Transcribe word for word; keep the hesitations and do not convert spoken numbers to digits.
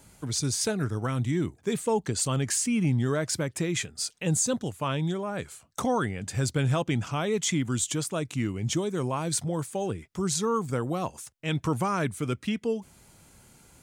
Services centered around you. They focus on exceeding your expectations and simplifying your life. Corient has been helping high achievers just like you enjoy their lives more fully, preserve their wealth, and provide for the people